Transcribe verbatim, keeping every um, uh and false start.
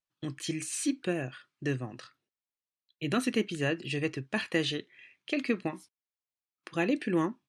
ont-ils si peur de vendre? Et dans cet épisode, je vais te partager quelques points pour aller plus loin